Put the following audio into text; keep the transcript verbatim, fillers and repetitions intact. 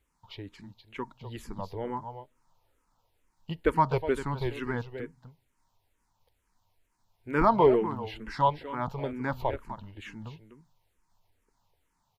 şey için, için çok, çok iyisin adam ama, ama ilk defa, ilk defa depresyonu tecrübe, tecrübe ettim. ettim. Neden böyle olduğunu düşündüm. Şu an, şu an hayatımda ne fark var gibi düşündüm. düşündüm.